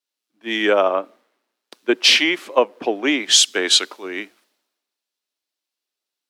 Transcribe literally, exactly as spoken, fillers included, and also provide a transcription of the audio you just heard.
the uh, the chief of police basically